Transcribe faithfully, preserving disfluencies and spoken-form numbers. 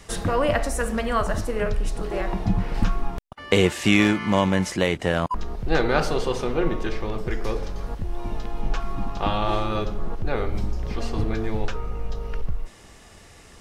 Školy a čo sa zmenilo za štyri roky štúdia? A few moments later. Neviem, ja som sa sem veľmi tešil napríklad. A neviem, čo sa zmenilo.